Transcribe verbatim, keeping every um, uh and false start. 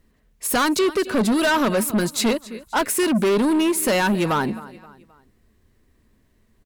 سانچی تہٕ کھجوراہوَس منٛز چھِ اکثر بیرونی سیاح یِوان۔